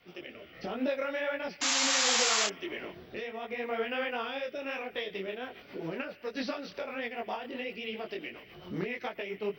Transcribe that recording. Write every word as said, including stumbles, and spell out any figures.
ඡන්ද ක්‍රමය වෙනස් කිරීමේ යෝජනාවක් තිබෙනවා. ඒ වගේම වෙන වෙන ආයතන රටේ තිබෙන වෙනස් ප්‍රතිසංස්කරණයකට භාජනය කිරීම තිබෙනවා. මේ කටයුතු